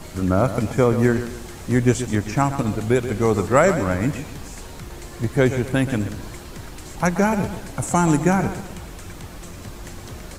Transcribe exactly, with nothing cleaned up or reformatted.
enough until you're you're just you're chomping at the bit to go to the driving range because you're thinking, I got it. I finally got it.